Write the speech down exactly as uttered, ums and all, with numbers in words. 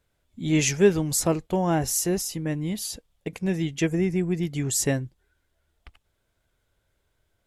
Yejbed umsaltu aɛessas iman-is akken ad yeǧǧ abrid i wid i d-yusan.